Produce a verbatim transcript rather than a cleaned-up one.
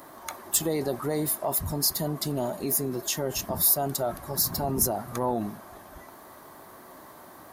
Today the grave of Constantina is in the church of Santa Costanza, Rome.